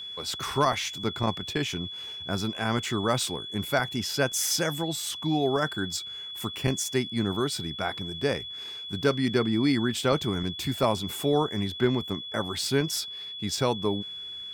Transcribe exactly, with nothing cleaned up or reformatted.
crushed the competition as an amateur wrestler. In fact, he set several school records for Kent State University back in the day. The W W E reached out to him in two thousand four, and he's been with them ever since. He's held the